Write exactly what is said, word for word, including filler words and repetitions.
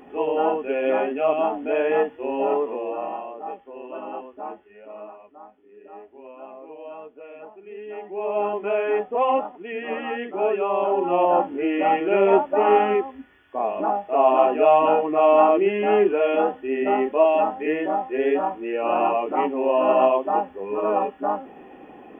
Zodea me soroa, sola Ligua me sos ligua iauna milesti, Casta iauna milesti, Baptistis niagin uactus.